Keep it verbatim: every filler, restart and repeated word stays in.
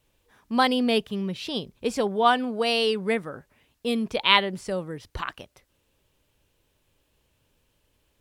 money-making machine. It's a one-way river into Adam Silver's pocket.